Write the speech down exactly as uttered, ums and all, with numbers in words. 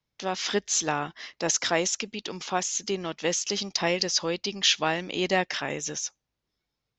War Fritzlar, das Kreisgebiet umfasste den nordwestlichen Teil des heutigen Schwalm-Eder-Kreises.